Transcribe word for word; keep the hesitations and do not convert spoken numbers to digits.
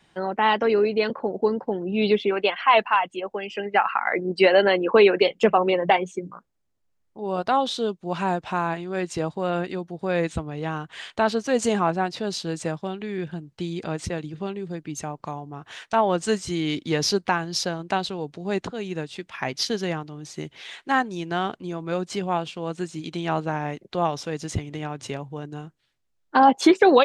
然后大家都有一点恐婚恐育，就是有点害怕结婚生小孩，你觉得呢？你会有点这方面的担心吗？我倒是不害怕，因为结婚又不会怎么样。但是最近好像确实结婚率很低，而且离婚率会比较高嘛。但我自己也是单身，但是我不会特意的去排斥这样东西。那你呢？你有没有计划说自己一定要在多少岁之前一定要结婚呢？啊，其实我